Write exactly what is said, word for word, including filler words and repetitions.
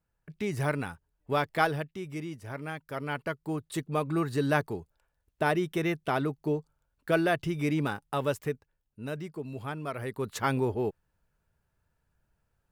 काल्हट्टी झरना वा काल्हट्टीगिरी झरना कर्नाटकको चिकमगलुर जिल्लाको तारिकेरे तालुकको कल्लाठीगिरीमा अवस्थित नदीको मुहानमा रहेको छाँगो हो।